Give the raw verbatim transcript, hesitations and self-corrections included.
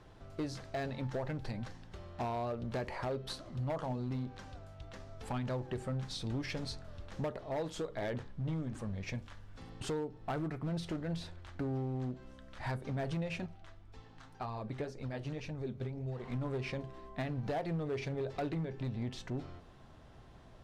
is an important thing uh, that helps not only find out different solutions but also add new information. So I would recommend students to have imagination, uh, because imagination will bring more innovation, and that innovation will ultimately leads to